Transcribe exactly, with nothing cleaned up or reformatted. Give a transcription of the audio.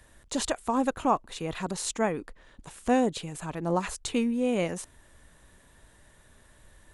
Just at five o'clock she had had a stroke, the third she has had in the last two years.